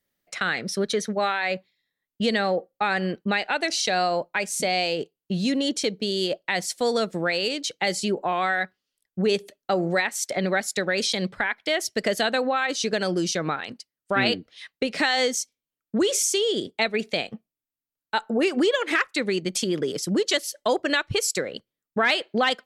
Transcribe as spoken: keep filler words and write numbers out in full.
times, which is why, you know, on my other show, I say you need to be as full of rage as you are with a rest and restoration practice, because otherwise you're going to lose your mind, right? Mm. Because we see everything. Uh, we, we don't have to read the tea leaves. We just open up history, right? Like